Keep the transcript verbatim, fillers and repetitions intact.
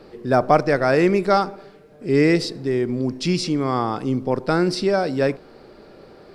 La parte académica es de muchísima importancia y hay